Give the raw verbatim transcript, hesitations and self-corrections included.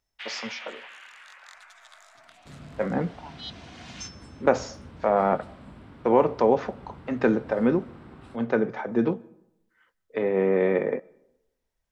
بس مش حلوة. تمام. بس فاختبار التوافق انت اللي بتعمله وانت اللي بتحدده. آه،